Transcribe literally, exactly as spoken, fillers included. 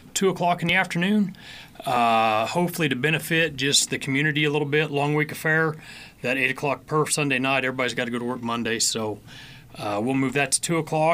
two o'clock in the afternoon, uh, hopefully to benefit just the community a little bit. Long week affair, that eight o'clock perf Sunday night. Everybody's got to go to work Monday, so uh, we'll move that to two o'clock.